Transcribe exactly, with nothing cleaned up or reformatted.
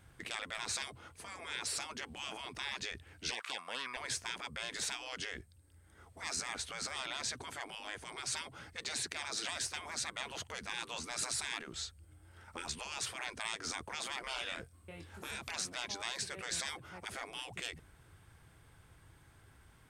que a liberação foi uma ação de boa vontade, já que a mãe não estava bem de saúde. O exército israelense confirmou a informação e disse que elas já estão recebendo os cuidados necessários. As duas foram entregues à Cruz Vermelha. A presidente da instituição afirmou que